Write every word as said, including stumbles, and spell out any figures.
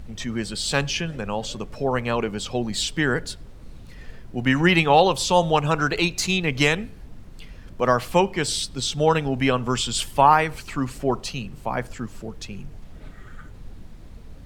to his ascension, then also the pouring out of his Holy Spirit. We'll be reading all of Psalm one hundred eighteen again, but our focus this morning will be on verses five through fourteen. five through fourteen.